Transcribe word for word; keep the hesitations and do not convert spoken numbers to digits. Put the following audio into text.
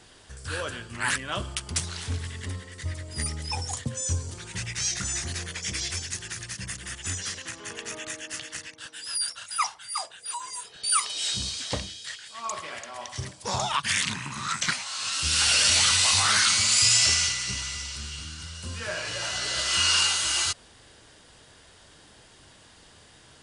Gorgeous, man, you know?